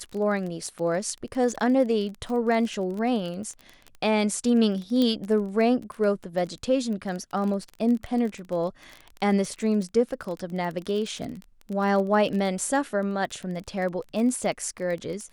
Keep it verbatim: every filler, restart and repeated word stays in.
exploring these forests because under the torrential rains and steaming heat, the rank growth of vegetation becomes almost impenetrable and the streams difficult of navigation. While white men suffer much from the terrible insect scourges,